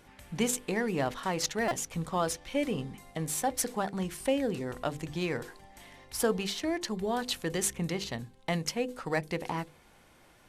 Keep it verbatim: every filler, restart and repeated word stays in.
This area of high stress can cause pitting and subsequently failure of the gear. So be sure to watch for this condition and take corrective action.